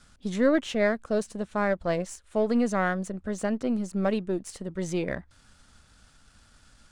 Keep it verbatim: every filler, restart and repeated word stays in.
He drew a chair close to the fireplace, folding his arms and presenting his muddy boots to the brazier.